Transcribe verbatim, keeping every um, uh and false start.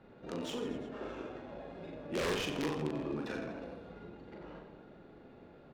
Танцуем? Я очень плохо буду думать о нем.